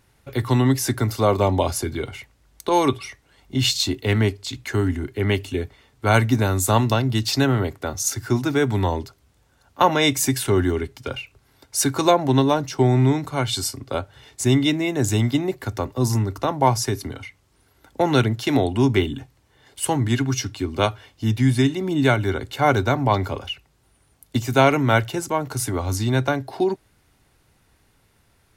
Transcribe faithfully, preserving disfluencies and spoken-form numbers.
ekonomik sıkıntılardan bahsediyor. Doğrudur. İşçi, emekçi, köylü, emekli, vergiden, zamdan geçinememekten sıkıldı ve bunaldı. Ama eksik söylüyor iktidar. Sıkılan, bunalan çoğunluğun karşısında zenginliğine zenginlik katan azınlıktan bahsetmiyor. Onların kim olduğu belli. Son bir buçuk yılda yedi yüz elli milyar lira kar eden bankalar. İktidarın Merkez Bankası ve hazineden kur